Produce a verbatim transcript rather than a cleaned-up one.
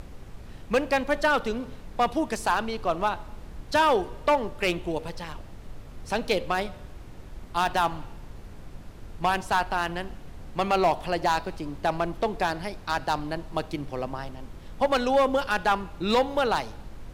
เหมือนกันพระเจ้าถึงมาพูดกับสามีก่อนว่าเจ้าต้องเกรงกลัวพระเจ้าสังเกตไหมอาดัมมารซาตานนั้นมันมาหลอกภรรยาก็จริงแต่มันต้องการให้อาดัมนั้นมากินผลไม้นั้นเพราะมันรู้ว่าเมื่ออาดัมล้มเมื่อไหร่